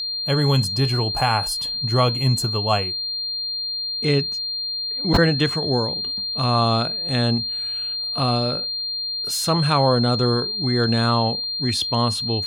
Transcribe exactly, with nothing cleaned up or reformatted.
everyone's digital past drug into the light. It, we're in a different world. Uh, and uh, somehow or another, we are now responsible